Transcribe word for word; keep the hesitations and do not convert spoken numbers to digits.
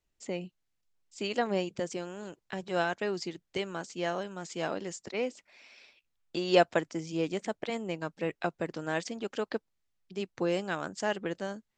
Sí, sí, la meditación ayuda a reducir demasiado, demasiado el estrés. Y aparte, si ellas aprenden a, pre- a perdonarse, yo creo que di, pueden avanzar, ¿verdad?